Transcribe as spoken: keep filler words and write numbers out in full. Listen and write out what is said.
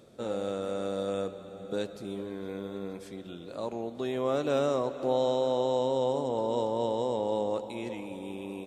دابة في الأرض ولا طائر